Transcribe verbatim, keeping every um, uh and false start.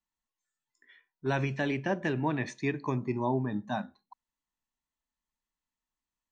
La vitalitat del monestir continuà augmentant.